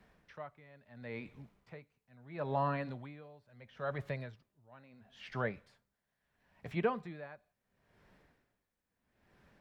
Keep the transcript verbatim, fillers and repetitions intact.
truck in and they take and realign the wheels and make sure everything is running straight. If you don't do that,